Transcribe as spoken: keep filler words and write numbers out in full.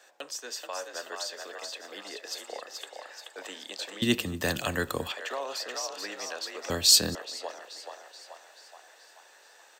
Once this five-member cyclic intermediate is formed, the intermediate can then undergo hydrolysis, leaving us with our syn one.